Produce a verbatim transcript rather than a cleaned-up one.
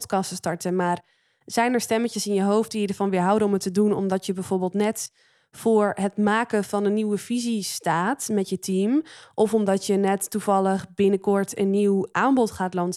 podcast te starten. Maar zijn er stemmetjes in je hoofd die je ervan weerhouden om het te doen, omdat je bijvoorbeeld net voor het maken van een nieuwe visie staat met je team, of omdat je net toevallig binnenkort een nieuw aanbod gaat lanceren?